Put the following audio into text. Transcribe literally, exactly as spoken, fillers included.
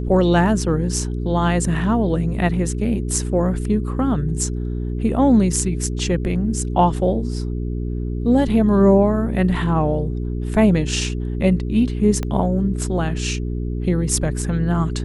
Poor Lazarus lies howling at his gates for a few crumbs. He only seeks chippings, offals. Let him roar and howl, famish, and eat his own flesh. He respects him not.